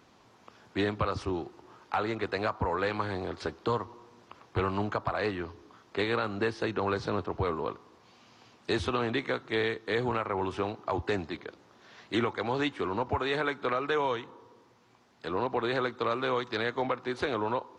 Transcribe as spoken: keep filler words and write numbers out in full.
Vienen para su alguien que tenga problemas en el sector, pero nunca para ellos. Qué grandeza y nobleza de nuestro pueblo, ¿vale? Eso nos indica que es una revolución auténtica. Y lo que hemos dicho, el uno por diez electoral de hoy, el uno por diez electoral de hoy tiene que convertirse en el uno